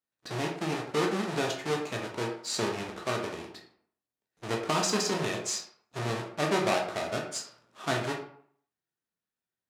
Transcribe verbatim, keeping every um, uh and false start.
to make the important industrial chemical sodium carbonate. The process emits, among other byproducts, hydrogen